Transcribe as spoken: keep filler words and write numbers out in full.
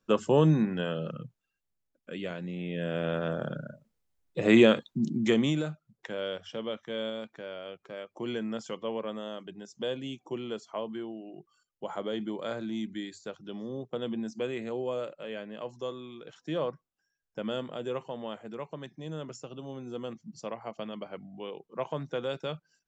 فودافون آه، يعني آه، هي جميلة كشبكة ك... ككل الناس. يعتبر أنا بالنسبة لي كل أصحابي و... وحبايبي وأهلي بيستخدموه، فأنا بالنسبة لي هو يعني أفضل اختيار. تمام، ادي رقم واحد. رقم اتنين انا بستخدمه من زمان بصراحة، فانا بحبه. رقم ثلاثة